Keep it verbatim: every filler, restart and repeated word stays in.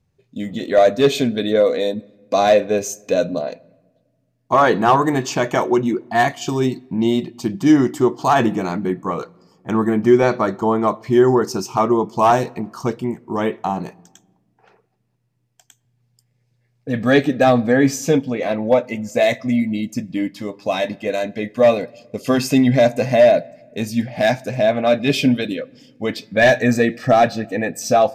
you get your audition video in by this deadline. All right, now we're going to check out what you actually need to do to apply to get on Big Brother. And we're going to do that by going up here where it says how to apply and clicking right on it. They break it down very simply on what exactly you need to do to apply to get on Big Brother. The first thing you have to have is you have to have an audition video, which that is a project in itself.